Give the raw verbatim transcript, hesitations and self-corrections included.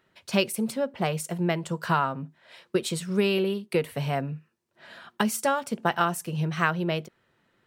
takes him to a place of mental calm, which is really good for him. I started by asking him how he made